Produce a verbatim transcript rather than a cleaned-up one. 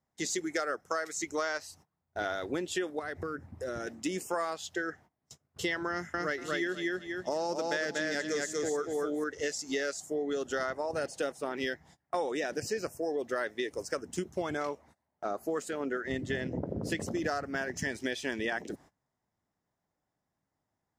You see we got our privacy glass, uh, windshield wiper, uh, defroster, camera right, right here, here, here. All the all badging, the badging Echo Sport, Ford, S E S, four-wheel drive, all that stuff's on here. Oh yeah, this is a four-wheel drive vehicle. It's got the two point oh uh, four-cylinder engine, six-speed automatic transmission, and the active